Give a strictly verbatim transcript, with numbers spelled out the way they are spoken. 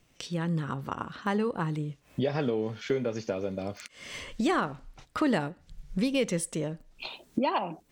Kianawa. Hallo Ali. Ja, hallo. Schön, dass ich da sein darf. Ja, Kulla, wie geht es dir? Ja,